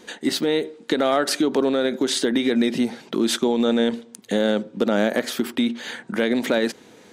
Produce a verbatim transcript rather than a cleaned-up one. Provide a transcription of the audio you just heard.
इसमें कैनार्ड्स के ऊपर उन्होंने कुछ स्टडी करनी थी, तो इसको उन्होंने बनाया एक्स फिफ्टी ड्रैगन फ्लाइज।